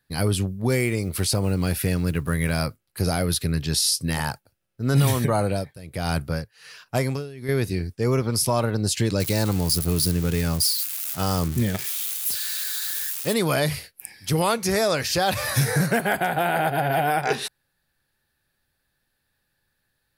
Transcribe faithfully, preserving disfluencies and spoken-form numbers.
I was waiting for someone in my family to bring it up because I was going to just snap. And then no one brought it up, thank God. But I completely agree with you. They would have been slaughtered in the street like animals if it was anybody else. Um, yeah. Anyway, Juwan Taylor, shout out.